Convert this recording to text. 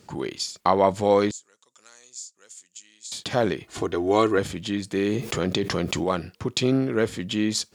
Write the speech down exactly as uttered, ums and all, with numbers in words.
Grace. Our Voice Recognize Refugees Tally for the World Refugees Day twenty twenty-one, putting refugees